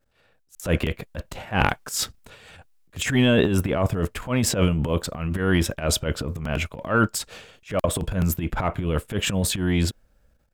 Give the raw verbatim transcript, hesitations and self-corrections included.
psychic attacks. Katrina is the author of twenty-seven books on various aspects of the magical arts. She also pens the popular fictional series